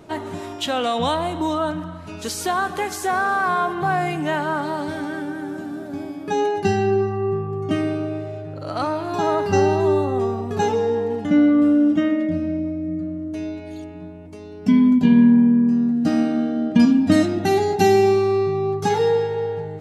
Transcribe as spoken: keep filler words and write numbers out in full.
cho lòng ai buồn, cho xa cách xa mây ngàn.